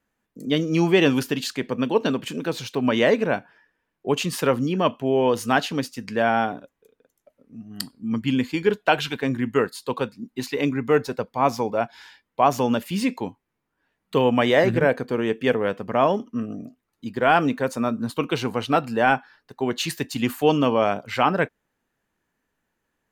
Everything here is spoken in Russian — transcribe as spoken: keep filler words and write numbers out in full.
Я не уверен в исторической подноготной, но почему-то мне кажется, что моя игра очень сравнима по значимости для мобильных игр, так же, как Angry Birds. Только если Angry Birds — это пазл, да, пазл на физику, то моя mm-hmm. игра, которую я первую отобрал, игра, мне кажется, она настолько же важна для такого чисто телефонного жанра.